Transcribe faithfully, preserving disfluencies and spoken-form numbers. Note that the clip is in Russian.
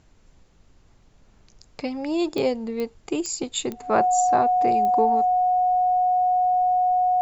комедия две тысячи двадцатый год